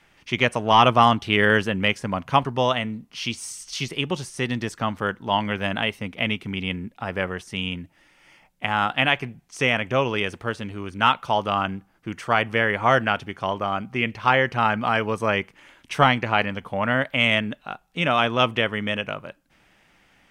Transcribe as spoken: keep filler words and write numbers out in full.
She gets a lot of volunteers and makes them uncomfortable, and she's she's able to sit in discomfort longer than I think any comedian I've ever seen. Uh, and I could say anecdotally, as a person who was not called on, who tried very hard not to be called on, the entire time I was like trying to hide in the corner, and uh, you know, I loved every minute of it.